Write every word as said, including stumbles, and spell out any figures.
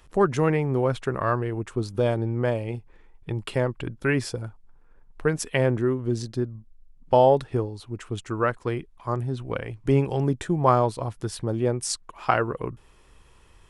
Before joining the Western Army, which was then in May, encamped at Drissa, Prince Andrew visited Bald Hills, which was directly on his way, being only two miles off the Smolensk high road.